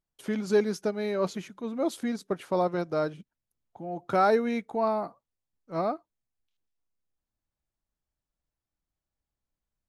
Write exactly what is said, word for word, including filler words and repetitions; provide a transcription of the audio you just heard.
Filhos, eles também. Eu assisti com os meus filhos, pra te falar a verdade. Com o Caio e com a. Hã?